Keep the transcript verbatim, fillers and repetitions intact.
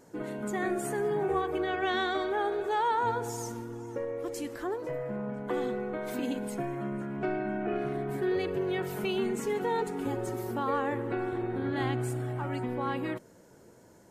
Dancing, walking around on those, what do you call them? Ah, feet. Flipping your feet, you don't get too far. Legs are required.